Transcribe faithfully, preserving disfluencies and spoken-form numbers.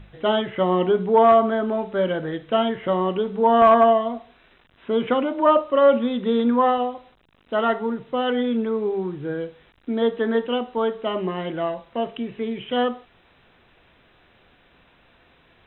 C'est un champ de bois, mais mon père avait un champ de bois. Ce champ de bois produit des noix, ça la goule farineuse. Mais te mettras pas ta main là, parce qu'il s'échappe